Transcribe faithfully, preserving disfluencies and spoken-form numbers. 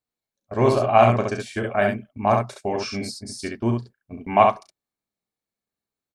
Rosa arbeitet für ein Marktforschungsinstitut und macht